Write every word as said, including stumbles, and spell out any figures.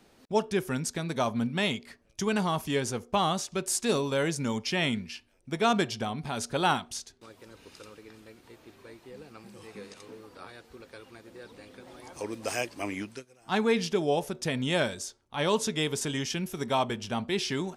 What difference can the government make? Two and a half years have passed, but still there is no change. The garbage dump has collapsed. I waged a war for ten years. I also gave a solution for the garbage dump issue